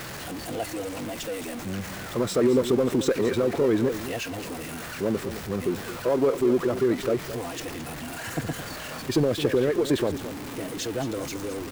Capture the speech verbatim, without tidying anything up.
and, and left the other one next day again. Mm. I must say, your loft's a wonderful setting. It's an old quarry, isn't it? Yes, an old quarry, yeah. Wonderful, wonderful. Hard work for you walking up here each day. Oh, it's getting bad now. It's a nice check anyway. What's this one? Yeah, it's a Granddaughter Road.